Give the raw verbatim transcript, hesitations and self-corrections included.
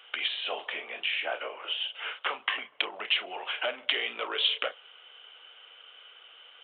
be sulking in shadows. Complete the ritual and gain the respect